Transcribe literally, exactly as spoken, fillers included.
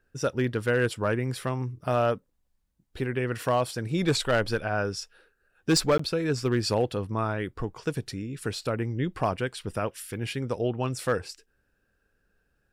that lead to various writings from uh, Peter David Frost, and he describes it as, "This website is the result of my proclivity for starting new projects without finishing the old ones first."